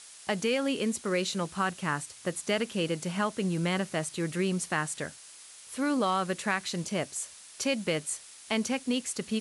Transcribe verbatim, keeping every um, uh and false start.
a daily inspirational podcast that's dedicated to helping you manifest your dreams faster through law of attraction tips, tidbits, and techniques to people